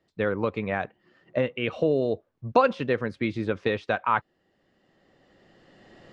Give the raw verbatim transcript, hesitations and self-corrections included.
They're looking at a, a whole bunch of different species of fish that